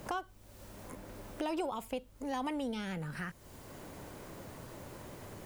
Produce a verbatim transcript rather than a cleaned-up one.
ก็แล้วอยู่ออฟฟิศแล้วมันมีงานเหรอคะ